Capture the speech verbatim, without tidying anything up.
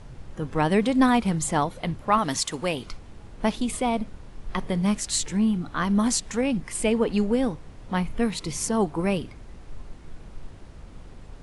The brother denied himself and promised to wait. But he said, "At the next stream I must drink, say what you will. My thirst is so great."